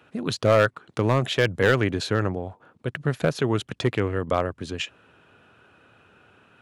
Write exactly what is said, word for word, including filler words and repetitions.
It was dark, the long shed barely discernible, but the professor was particular about our position.